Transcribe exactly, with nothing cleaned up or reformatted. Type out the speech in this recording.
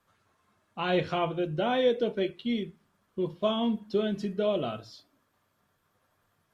I have the diet of a kid who found twenty dollars.